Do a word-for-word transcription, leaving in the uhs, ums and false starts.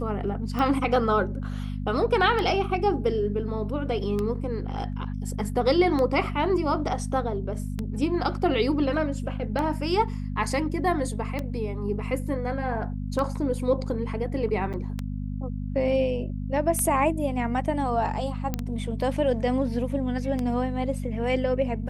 ورق، لا مش هعمل حاجة النهاردة. فممكن اعمل اي حاجة بال- بالموضوع ده، يعني ممكن أ- استغل المتاح عندي وابدأ اشتغل. بس دي من اكتر العيوب اللي انا مش بحبها فيا. عشان كده مش بحب، يعني بحس ان انا شخص مش متقن الحاجات اللي بيعملها. اوكي، لا بس عادي يعني. عامة هو اي حد مش متوفر قدامه الظروف المناسبة ان هو يمارس الهواية اللي هو بيحبها